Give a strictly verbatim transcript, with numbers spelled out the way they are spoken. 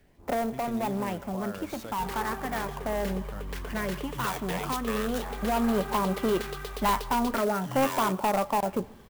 เริ่มต้นวันใหม่ของวันที่สิบสองกรกฎาคมใครที่ฝ่าฝืนข้อนี้ย่อมมีความผิดและต้องระวังโทษตามพรกฉุก